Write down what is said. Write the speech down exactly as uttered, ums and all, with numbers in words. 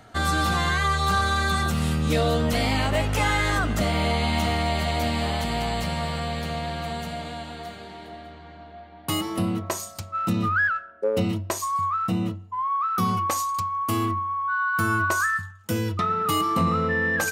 You'll never come back.